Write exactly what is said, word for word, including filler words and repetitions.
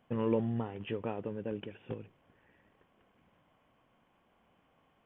Io non l'ho mai giocato Metal Gear Solid.